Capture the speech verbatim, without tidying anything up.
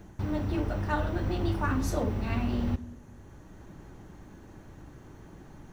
มันอยู่กับเขาแล้วมันไม่มีความสุขไง